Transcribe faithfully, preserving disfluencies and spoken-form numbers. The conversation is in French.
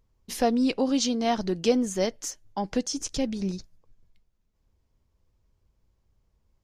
Une famille originaire de Genzet, en Petite Kabylie.